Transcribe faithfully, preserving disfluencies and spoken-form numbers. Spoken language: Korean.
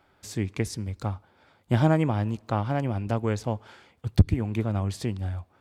수 있겠습니까? 하나님 아니까, 하나님 안다고 해서 어떻게 용기가 나올 수 있나요?